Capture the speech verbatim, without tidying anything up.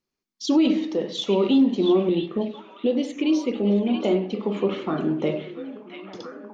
Swift, suo intimo amico, lo descrisse come un autentico furfante.